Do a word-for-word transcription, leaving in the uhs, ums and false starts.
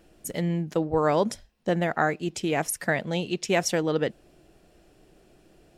in the world than there are E T Fs currently. E T Fs are a little bit